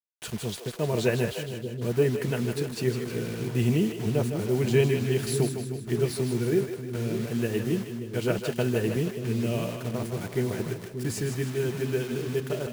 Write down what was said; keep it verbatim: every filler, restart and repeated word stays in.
خمسة دقائق ما رجعناش، وهذا يمكن عنده تأثير ذهني. وهنا هذا هو الجانب اللي خصو يدرسو المدرب مع اللاعبين، يرجع الثقة للاعبين، لأن كنعرفو كاين واحد السلسلة ديال ديال اللقاءات